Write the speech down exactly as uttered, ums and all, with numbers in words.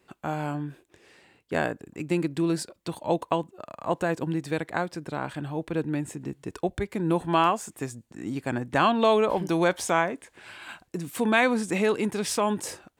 Ehm, ja, ik denk het doel is toch ook al, altijd om dit werk uit te dragen en hopen dat mensen dit, dit oppikken. Nogmaals, het is, je kan het downloaden op de website. Voor mij was het heel interessant